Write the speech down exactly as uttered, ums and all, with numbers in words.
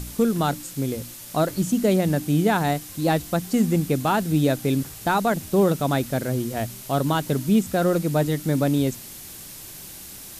full marks मिले और इसी का यह नतीजा है कि आज पच्चीस दिन के बाद भी यह फिल्म ताबड़तोड़ कमाई कर रही है और मात्र बीस करोड़ के बजट में बनी इस